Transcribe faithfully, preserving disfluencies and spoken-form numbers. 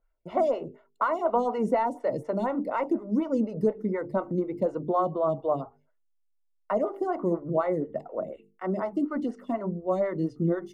hey, I have all these assets and I'm I could really be good for your company because of blah, blah, blah. I don't feel like we're wired that way. I mean, I think we're just kind of wired as nurturers.